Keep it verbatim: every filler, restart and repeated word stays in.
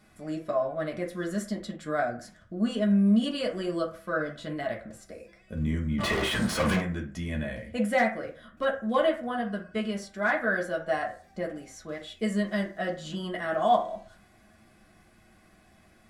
lethal, when it gets resistant to drugs, we immediately look for a genetic mistake. A new mutation, something in the D N A. Exactly. But what if one of the biggest drivers of that deadly switch isn't a, a gene at all?